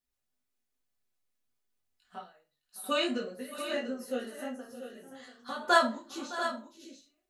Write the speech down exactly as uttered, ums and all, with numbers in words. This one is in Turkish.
Hayır. Soyadını, direkt soyadını söylesen söylesen. Hatta bu kişi, hatta bu kişi